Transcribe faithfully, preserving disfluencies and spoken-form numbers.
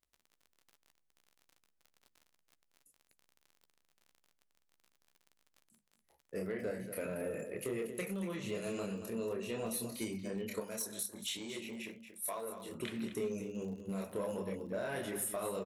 É verdade, cara. É, é que é que tecnologia, né, mano? Tecnologia é um assunto que a gente começa a discutir, a gente fala de tudo que tem no- na atual modernidade, fala